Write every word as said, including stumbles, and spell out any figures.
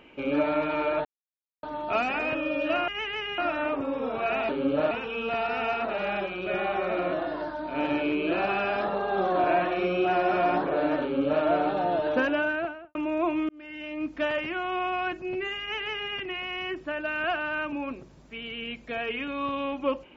سلام فيك يبقى